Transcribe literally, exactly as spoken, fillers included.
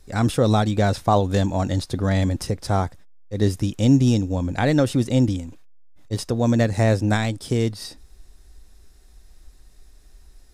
I'm sure a lot of you guys follow them on Instagram and TikTok. It is the Indian woman. I didn't know she was Indian. It's the woman that has nine kids.